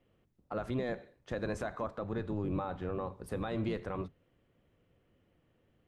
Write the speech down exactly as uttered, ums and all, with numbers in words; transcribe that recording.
Alla fine, cioè, te ne sei accorta pure tu, immagino, no? Se vai in Vietnam,